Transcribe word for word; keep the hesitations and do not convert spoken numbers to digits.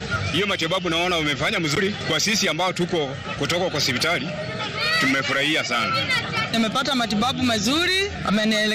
Hiyo matibabu naona umefanya mzuri kwa sisi ambao tuko kutoka kwa hospitali. Tumefurahia sana. Nimepata matibabu mazuri, amenielekeza